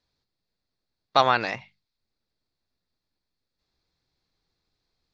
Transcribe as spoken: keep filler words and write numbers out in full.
ประมาณไหน